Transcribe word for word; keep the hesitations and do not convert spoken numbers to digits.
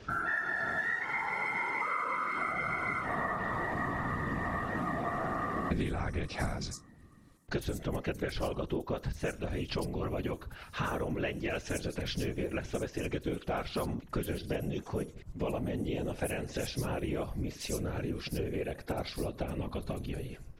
Világegyház. Köszöntöm a kedves hallgatókat, Szerdahelyi Csongor vagyok. Három lengyel szerzetes nővér lesz a beszélgetők társam. Közös bennük, hogy valamennyien a Ferences Mária Misszionárius Nővérek Társulatának a tagjai.